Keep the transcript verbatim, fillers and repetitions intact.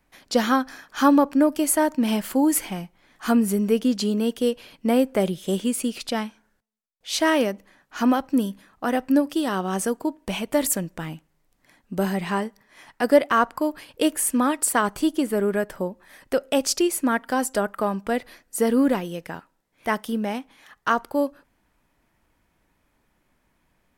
जहाँ हम अपनों के साथ महफूज हैं, हम जिंदगी जीने के नए तरीके ही सीख जाएं। शायद हम अपनी और अपनों की आवाज़ों को बेहतर सुन पाएं। बहरहाल, अगर आपको एक स्मार्ट साथी की ज़रूरत हो तो H T Smartcast dot com पर ज़रूर आइएगा, ताकि मैं आपको